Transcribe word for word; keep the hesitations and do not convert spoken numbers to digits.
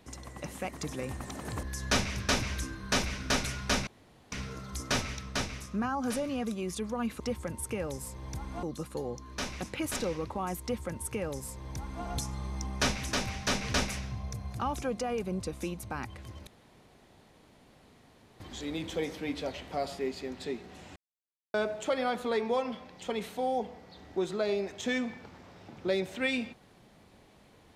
effectively. Mal has only ever used a rifle. Different skills. Before. A pistol requires different skills. After a day of inter feeds back. So you need twenty-three to actually pass the A C M T. Uh, twenty-nine for lane one, twenty-four was lane two, lane three.